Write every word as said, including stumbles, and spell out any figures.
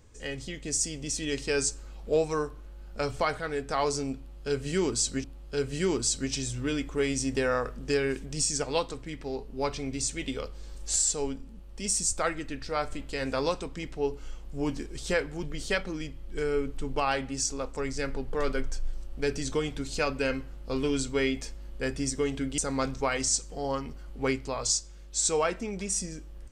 And here you can see this video has over uh, five hundred thousand uh, views, which uh, views, which is really crazy. There are there. This is a lot of people watching this video. So this is targeted traffic, and a lot of people would ha would be happily uh, to buy this, for example, product that is going to help them uh, lose weight, that is going to give some advice on weight loss. So I think this is